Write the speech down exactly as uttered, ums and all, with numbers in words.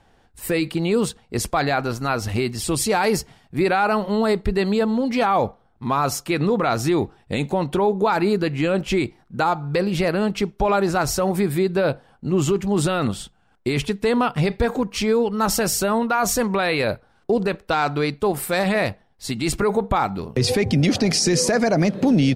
Fake news, espalhadas nas redes sociais, viraram uma epidemia mundial, mas que no Brasil encontrou guarida diante da beligerante polarização vivida nos últimos anos. Este tema repercutiu na sessão da Assembleia. O deputado Heitor Ferrer se diz preocupado. Esse fake news tem que ser severamente punido.